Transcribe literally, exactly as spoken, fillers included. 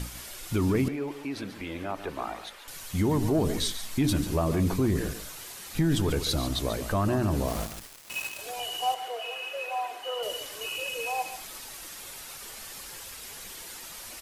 The radio isn't being optimized. Your voice isn't loud and clear. Here's what it sounds like on analog.